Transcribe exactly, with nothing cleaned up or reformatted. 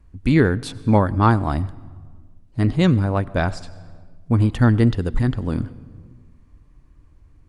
Beard's more in my line, and him I like best when he turned into the Pantaloon.